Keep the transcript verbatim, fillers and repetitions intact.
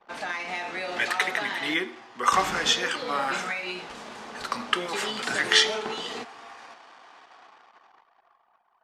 Met knikkende knieën begaf hij zich naar het kantoor van de directie.